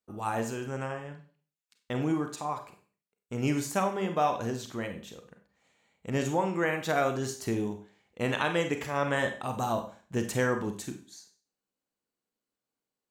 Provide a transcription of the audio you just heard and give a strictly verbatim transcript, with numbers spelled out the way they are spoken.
wiser than I am. And we were talking. And he was telling me about his grandchildren. And his one grandchild is two. And I made the comment about the terrible twos.